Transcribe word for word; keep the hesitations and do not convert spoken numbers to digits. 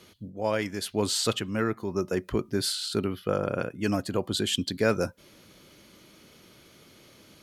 why this was such a miracle that they put this sort of uh, united opposition together.